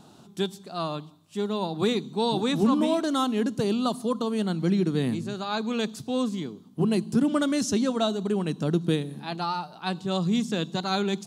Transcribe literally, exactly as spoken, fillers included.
Just uh, you know, away, go away from me. உன்னோடு நான் எடுத்த எல்லா போட்டோவையும் நான் வெளியிடுவேன். He says, I will expose you. உன்னை திருமணமே செய்ய விடாதபடி உன்னை தடுப்பேன். And I, and uh, he said that I will